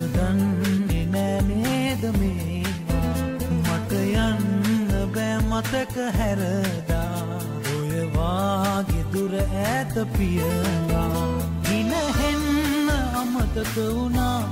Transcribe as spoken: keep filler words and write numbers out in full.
දන්නේ නෑ නේද මේවා මට යන්න බෑ මතක හැරදා ඔය වාගේ දුර ඈත පියලා හිනහෙන්න අමතක වුණා